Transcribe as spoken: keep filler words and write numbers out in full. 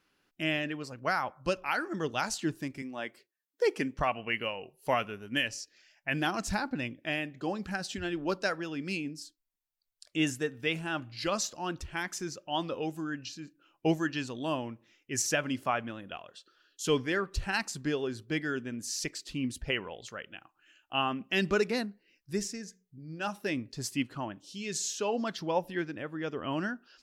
And it was like, wow. But I remember last year thinking like, they can probably go farther than this. And now it's happening. And going past two ninety, what that really means is that they have just on taxes on the overages, overages alone is seventy-five million dollars. So their tax bill is bigger than six teams' payrolls right now. Um, and but again, this is nothing to Steve Cohen. He is so much wealthier than every other owner